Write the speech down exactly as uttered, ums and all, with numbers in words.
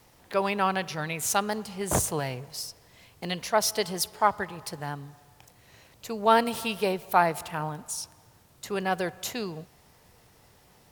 going on a journey, summoned his slaves and entrusted his property to them. To one he gave five talents, to another two,